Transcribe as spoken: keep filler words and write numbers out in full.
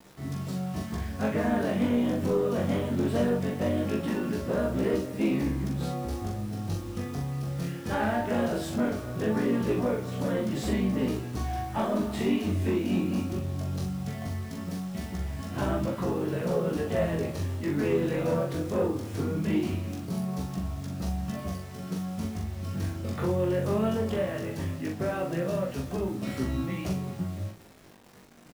I got a handful of handlers helping pander to the public views. I got a smirk that really works when you see me on T V. I'm a Corley Orley daddy, you really ought to vote for me. A Corley Orley daddy, you probably ought to vote for me.